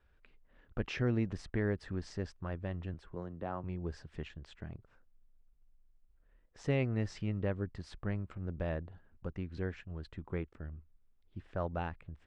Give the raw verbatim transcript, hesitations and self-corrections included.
But surely the spirits who assist my vengeance will endow me with sufficient strength. Saying this, he endeavored to spring from the bed, but the exertion was too great for him. He fell back and